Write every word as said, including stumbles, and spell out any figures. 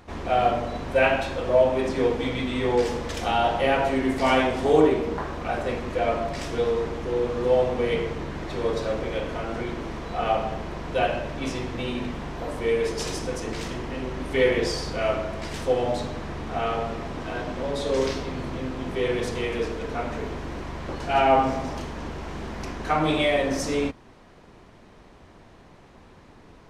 Uh, that, along with your B B D O uh, air purifying coating, I think uh, will go a long way towards helping a country uh, that is in need of various assistance in, in, in various uh, forms um, and also in, in various areas of the country. Um, coming here and seeing